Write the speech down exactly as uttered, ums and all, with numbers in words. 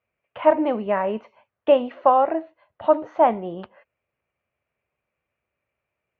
Cernywiaid, geuffordd, pontsenni.